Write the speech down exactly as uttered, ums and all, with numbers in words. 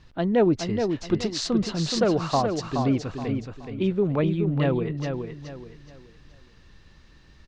I know it is, know it but is, it's sometimes, but it's sometimes so hard so to believe a thing, even when you know it.